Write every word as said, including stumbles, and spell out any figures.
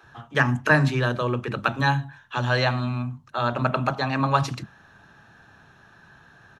yang tren sih, atau lebih tepatnya hal-hal yang, eee, tempat-tempat yang emang wajib di